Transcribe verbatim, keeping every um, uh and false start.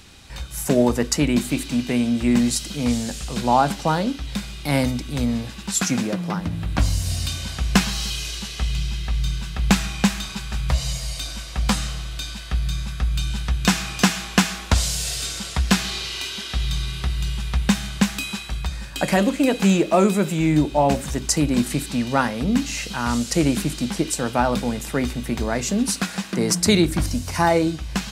for the T D fifty being used in live playing and in studio playing. Okay, looking at the overview of the T D fifty range, um, T D fifty kits are available in three configurations. There's T D fifty K,